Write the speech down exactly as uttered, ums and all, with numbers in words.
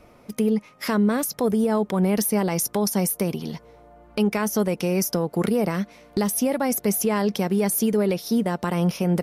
jamás podía oponerse a la esposa estéril. En caso de que esto ocurriera, la sierva especial que había sido elegida para engendrar